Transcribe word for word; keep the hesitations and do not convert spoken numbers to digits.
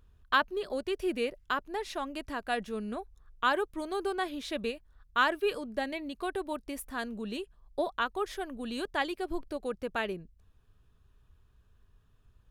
আপনি অতিথিদের আপনার সঙ্গে থাকার জন্য আরও প্রণোদনা হিসেবে আরভি উদ্যানের নিকটবর্তী স্থানগুলি ও আকর্ষণগুলিও তালিকাভুক্ত করতে পারেন।